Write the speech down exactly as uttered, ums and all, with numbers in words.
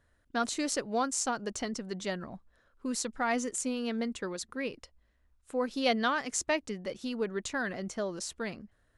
Malchus at once sought the tent of the general, whose surprise at seeing Amyntas was great, for he had not expected that he would return until the spring.